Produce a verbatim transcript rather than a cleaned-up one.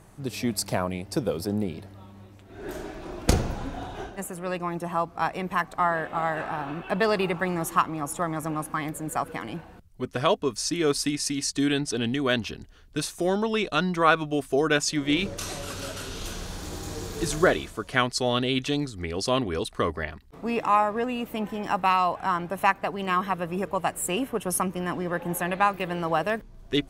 Deschutes County to those in need. This is really going to help uh, impact our, our um, ability to bring those hot meals to our Meals on Wheels clients in South County. With the help of C O C C students and a new engine, this formerly undrivable Ford S U V is ready for Council on Aging's Meals on Wheels program. We are really thinking about um, the fact that we now have a vehicle that's safe, which was something that we were concerned about given the weather. They